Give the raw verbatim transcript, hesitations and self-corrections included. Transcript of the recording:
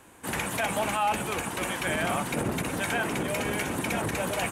fem och en halv upp ungefär. Ja. Sen vänder jag ju ganska direkt.